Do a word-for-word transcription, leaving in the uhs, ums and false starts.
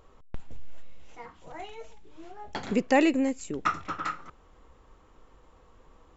виталий гнатюк